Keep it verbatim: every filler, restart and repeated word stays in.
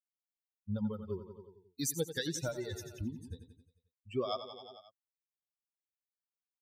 number دو، اس میں کئی سارے ایسے ٹولز ہیں جو آپ